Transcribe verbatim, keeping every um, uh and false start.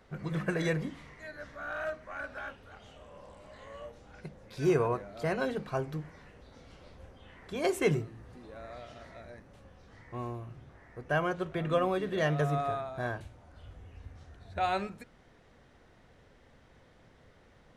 বুধবার আর কি কে বাবা কেন এসে ফালতু কে এসেলি ও তার মানে তোর পেট গরম হয়েছে তুই অ্যান্টাসিড খা হ্যাঁ শান্তি